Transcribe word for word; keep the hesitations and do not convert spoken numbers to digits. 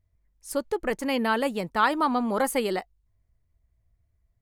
சொத்து பிரச்சனைனால என் தாய்மாமன் முறை செய்யல.